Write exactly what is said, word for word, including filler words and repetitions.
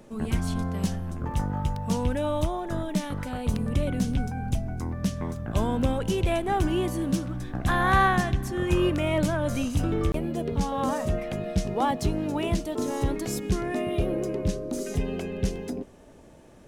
燃やした炎の中揺れる思い出のリズム熱いメロディー In the park watching winter turn to spring